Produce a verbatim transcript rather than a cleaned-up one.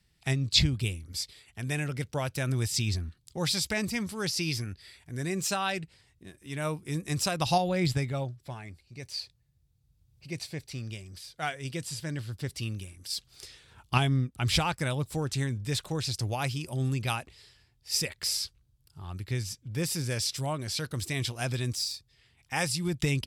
and two games. And then it'll get brought down to a season. Or suspend him for a season. And then inside, you know, in, inside the hallways, they go, fine. He gets he gets fifteen games. Uh, he gets suspended for fifteen games. I'm I'm shocked, and I look forward to hearing the discourse as to why he only got six. Uh, because this is as strong as circumstantial evidence as you would think